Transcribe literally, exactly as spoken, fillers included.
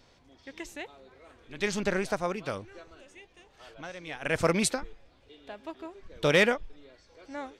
Yo qué sé. ¿No tienes un terrorista favorito? Madre mía, ¿reformista? Tampoco. ¿Torero? No.